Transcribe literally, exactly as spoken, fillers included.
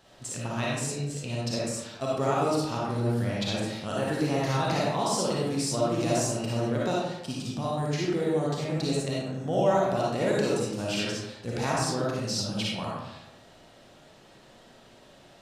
and behind-the-scenes antics of Bravo's popular franchise. On Everything Iconic, I also interview celebrity guests like Kelly Ripa, Keke Palmer, Drew Barrymore, Cameron Diaz, and more about their guilty pleasures, their past work, and so much more.